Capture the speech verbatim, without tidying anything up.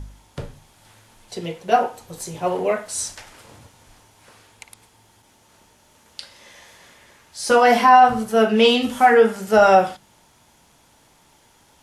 to make the belt. Let's see how it works. So I have the main part of the